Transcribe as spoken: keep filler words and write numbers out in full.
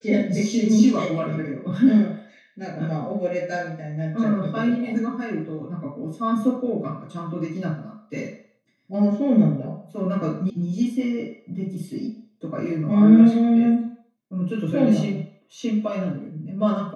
いや、死、死は終わるんだけど。うん。なんかまあ、溺れたみたいになっちゃうん、肺にんだけど。水が入ると、なんかこう酸素交換がちゃんとできなくなって、ああ、そうなんだ。そう、なんかに二次性溺水とかいうのうがあるらしくて、ーん。もうちょっとそれでしんそうなの。心配なんだけどね。まあなんか